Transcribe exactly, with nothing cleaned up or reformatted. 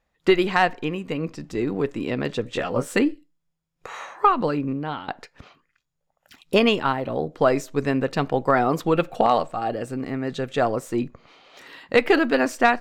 Did he have anything to do with the image of jealousy? Probably not. Any idol placed within the temple grounds would have qualified as an image of jealousy. It could have been a statue